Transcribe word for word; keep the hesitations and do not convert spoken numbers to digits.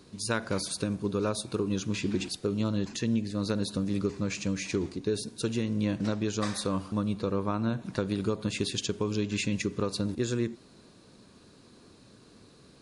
Zakaz wstępu do lasu to również musi być spełniony czynnik związany z tą wilgotnością ściółki. To jest codziennie na bieżąco monitorowane. Ta wilgotność jest jeszcze powyżej dziesięć procent. Jeżeli